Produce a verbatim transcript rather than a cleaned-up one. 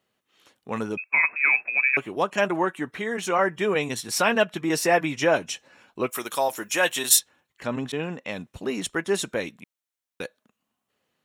One of the look at what kind of work your peers are doing is to sign up to be a Savvy Judge. Look for the call for judges coming soon, and please participate.